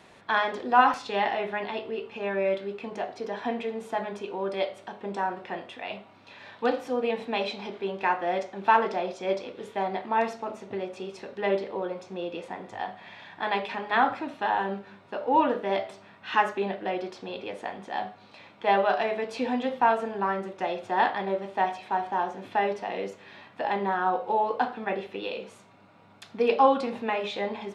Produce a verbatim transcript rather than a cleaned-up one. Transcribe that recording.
And last year, over an eight-week period, we conducted one hundred seventy audits up and down the country. Once all the information had been gathered and validated, it was then my responsibility to upload it all into Media Centre. And I can now confirm that all of it has been uploaded to Media Centre. There were over two hundred thousand lines of data and over thirty-five thousand photos that are now all up and ready for use. The old information has